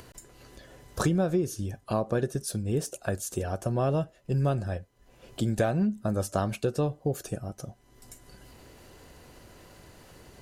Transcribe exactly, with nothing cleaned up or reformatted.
Primavesi arbeitete zunächst als Theatermaler in Mannheim, ging dann an das Darmstädter Hoftheater.